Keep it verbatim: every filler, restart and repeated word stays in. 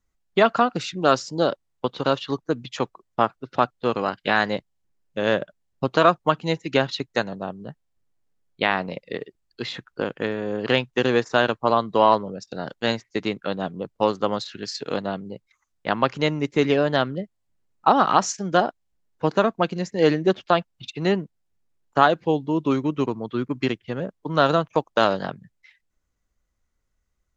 Ya kanka şimdi aslında fotoğrafçılıkta birçok farklı faktör var. Yani e, fotoğraf makinesi gerçekten önemli. Yani e, ışıkları, e, renkleri vesaire falan doğal mı mesela? Renk dediğin önemli. Pozlama süresi önemli. Yani makinenin niteliği önemli. Ama aslında fotoğraf makinesini elinde tutan kişinin sahip olduğu duygu durumu, duygu birikimi bunlardan çok daha önemli.